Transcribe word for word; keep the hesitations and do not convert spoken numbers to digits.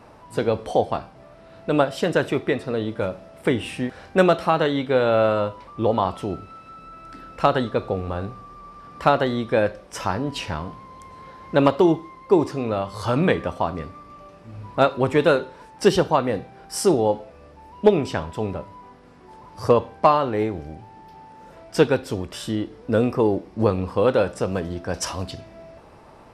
这个破坏，那么现在就变成了一个废墟。那么它的一个罗马柱，它的一个拱门，它的一个残墙，那么都构成了很美的画面。呃，我觉得这些画面是我梦想中的和芭蕾舞这个主题能够吻合的这么一个场景。